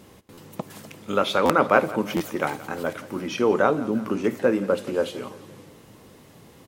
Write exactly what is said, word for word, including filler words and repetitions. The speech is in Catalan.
La segona part consistirà en l'exposició oral d'un projecte d'investigació.